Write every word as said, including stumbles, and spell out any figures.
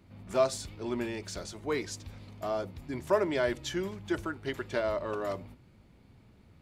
thus eliminating excessive waste. Uh, in front of me, I have two different paper towel or um,